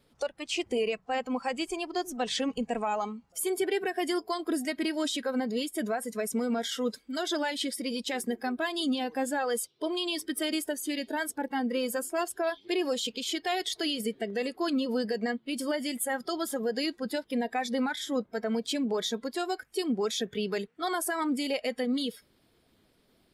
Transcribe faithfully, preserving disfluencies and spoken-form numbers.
только четыре, поэтому ходить они будут с большим интервалом. В сентябре проходил конкурс для перевозчиков на двести двадцать восьмой маршрут, но желающих среди частных компаний не оказалось. По мнению специалиста в сфере транспорта Андрея Заславского, перевозчики считают, что ездить так далеко невыгодно, ведь владельцы автобусов выдают путевки на каждый маршрут, потому чем больше путевок, тем больше прибыль. Но на самом деле это миф.